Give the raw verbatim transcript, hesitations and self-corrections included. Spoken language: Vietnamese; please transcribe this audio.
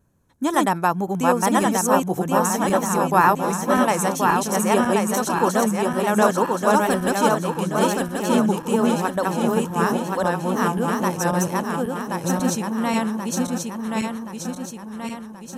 nhất là đảm bảo mục tiêu nhất là đảm bảo mục tiêu sử dụng hiệu quả mang lại giá trị cho sẽ mang lại cho các cổ đông và người lao động góp phần phát triển nền kinh tế trên mục tiêu hoạt động phi vật hóa và đòi vốn nhà nước tại do dự án. Chương trình hôm nay, chương trình hôm nay, chương trình hôm nay.